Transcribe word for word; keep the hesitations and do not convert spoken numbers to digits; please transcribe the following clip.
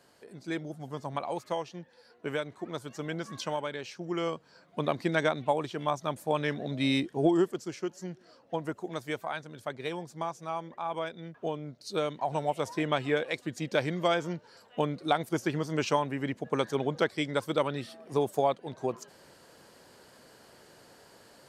ins Leben rufen, wo wir uns noch mal austauschen. Wir werden gucken, dass wir zumindest schon mal bei der Schule und am Kindergarten bauliche Maßnahmen vornehmen, um die Höfe zu schützen. Und wir gucken, dass wir vereinzelt mit Vergräbungsmaßnahmen arbeiten und ähm, auch noch mal auf das Thema hier explizit da hinweisen. Und langfristig müssen wir schauen, wie wir die Population runterkriegen. Das wird aber nicht sofort und kurz.